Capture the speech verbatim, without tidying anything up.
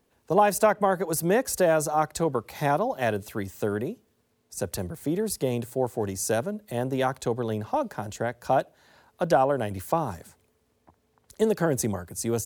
The livestock market was mixed as October cattle added three thirty, September feeders gained four forty-seven, and the October lean hog contract cut one dollar ninety-five. In the currency markets, U S